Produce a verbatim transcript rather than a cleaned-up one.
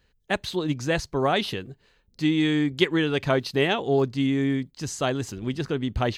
absolute exasperation, do you get rid of the coach now, or do you just say, listen, we just got to be patient